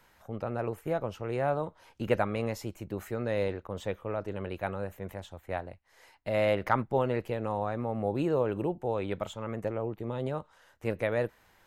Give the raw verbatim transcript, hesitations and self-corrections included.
Junta de Andalucía, consolidado, y que también es institución del Consejo Latinoamericano de Ciencias Sociales. El campo en el que nos hemos movido, el grupo y yo personalmente en los últimos años, tiene que ver